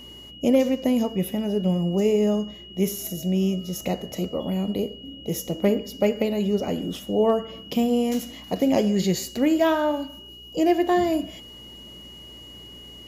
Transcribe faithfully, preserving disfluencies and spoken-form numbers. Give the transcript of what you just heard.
and everything. Hope your families are doing well. This is me, just got the tape around it. This is the spray, spray paint I use. I use four cans. I think I use just three, y'all, and everything.